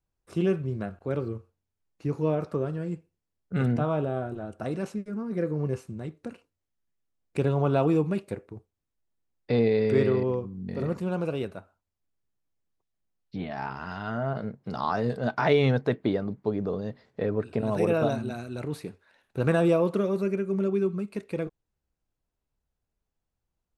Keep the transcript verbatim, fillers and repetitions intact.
Healer ni me acuerdo. Que yo jugaba harto daño ahí. Mm, Estaba la, la Tyra, ¿sí o no? Que era como un sniper. Que era como la Widowmaker, pues. eh, Pero, pero no eh, tiene una metralleta. ya. No, eh, ahí me estáis pillando un poquito, eh, eh, porque no La me Tyra era acuerdo. la, la, la Rusia. Pero también había otro, otro que era como la Widowmaker, que era